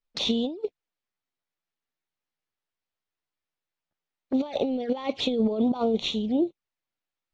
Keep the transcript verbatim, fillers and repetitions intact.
chín. Vậy mười ba trừ bốn bằng chín.